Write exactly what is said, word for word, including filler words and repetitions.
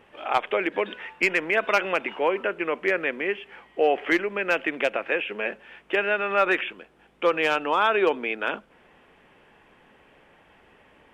Αυτό λοιπόν είναι μια πραγματικότητα την οποία εμείς οφείλουμε να την καταθέσουμε και να την αναδείξουμε. Τον Ιανουάριο μήνα